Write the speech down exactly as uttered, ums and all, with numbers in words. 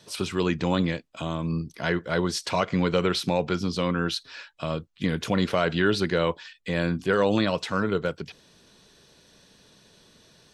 was really doing it. Um, I, I was talking with other small business owners, uh, you know, twenty-five years ago, and their only alternative at the time